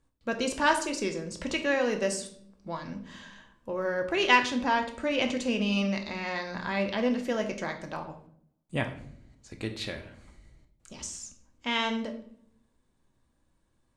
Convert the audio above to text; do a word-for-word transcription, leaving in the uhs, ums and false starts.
But these past two seasons, particularly this one, were pretty action-packed, pretty entertaining, and I, I didn't feel like it dragged at all. Yeah, it's a good show. Yes. And